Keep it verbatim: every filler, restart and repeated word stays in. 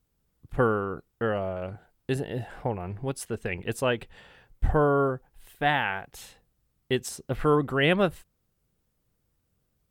per, or, uh, isn't it, hold on, what's the thing? It's like per fat, it's per gram of